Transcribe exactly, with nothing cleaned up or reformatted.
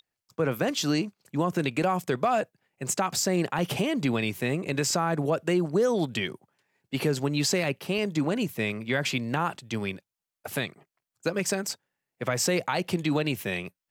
But eventually, you want them to get off their butt and stop saying, I can do anything, and decide what they will do. Because when you say I can do anything, you're actually not doing a thing. Does that make sense? If I say I can do anything,